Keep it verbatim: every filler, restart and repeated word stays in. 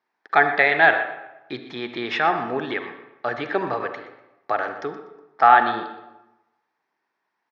container इत्येतेषां मूल्यम् अधिकं भवति, परन्तु तानि